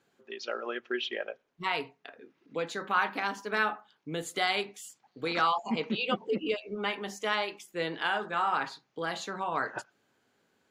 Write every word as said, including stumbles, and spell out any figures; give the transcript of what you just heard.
these. I really appreciate it. Hey, what's your podcast about? Mistakes. We all, if you don't think you make mistakes, then, oh gosh, bless your heart.